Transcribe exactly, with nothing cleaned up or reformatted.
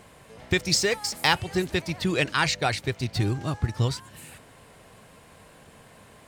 fifty-six, Appleton fifty-two, and Oshkosh fifty-two. Oh, pretty close.